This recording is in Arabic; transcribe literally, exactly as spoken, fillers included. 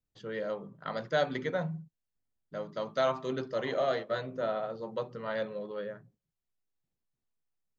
شوية أوي عملتها قبل كده. لو لو تعرف تقول لي الطريقة يبقى أنت ظبطت معايا الموضوع يعني.